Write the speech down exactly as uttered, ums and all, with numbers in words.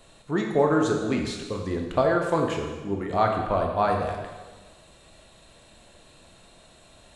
Three quarters at least of the entire function will be occupied by that.